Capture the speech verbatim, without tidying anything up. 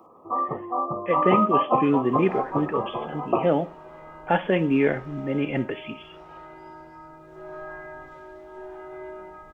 It then goes through the neighbourhood of Sandy Hill, passing near many embassies.